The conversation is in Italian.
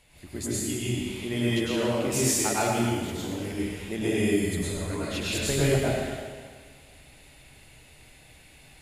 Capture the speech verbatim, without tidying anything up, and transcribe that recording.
Questi nelle giorni che si all'inizio, nelle, nelle, nelle, nelle, nelle, nelle, nelle,